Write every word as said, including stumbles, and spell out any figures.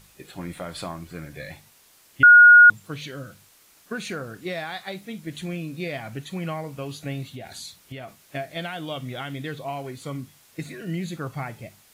hit twenty-five songs in a day. For sure. For sure. Yeah, I, I think between, yeah, between all of those things, yes. Yeah. Uh, and I love music. I mean, there's always some, it's either music or podcast.